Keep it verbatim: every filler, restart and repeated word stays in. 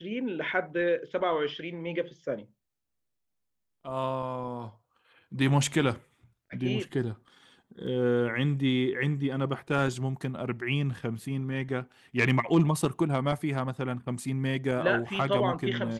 وعشرين لحد سبعة وعشرين ميجا في الثانية. اه دي مشكلة دي أكيد. مشكلة آه عندي عندي أنا بحتاج ممكن أربعين خمسين ميجا، يعني معقول مصر كلها ما فيها مثلا خمسين ميجا لا أو في حاجة طبعا في ممكن خمسين